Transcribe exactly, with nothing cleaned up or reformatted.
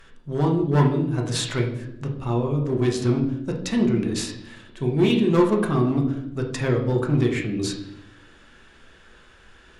One woman had the strength, the power, the wisdom, the tenderness to meet and overcome the terrible conditions.